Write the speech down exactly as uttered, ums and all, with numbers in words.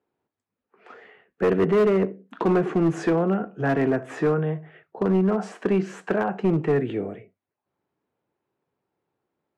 per vedere come funziona la relazione con i nostri strati interiori.